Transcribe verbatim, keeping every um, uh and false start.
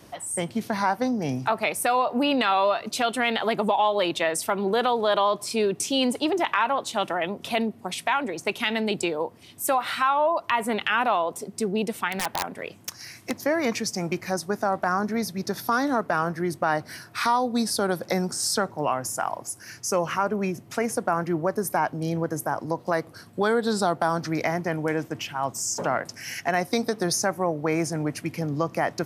Thank you for having me. Okay, so we know children, like of all ages, from little, little to teens, even to adult children, can push boundaries. They can and they do. So how, as an adult, do we define that boundary? It's very interesting because with our boundaries, we define our boundaries by how we sort of encircle ourselves. So how do we place a boundary? What does that mean? What does that look like? Where does our boundary end and where does the child start? And I think that there's several ways in which we can look at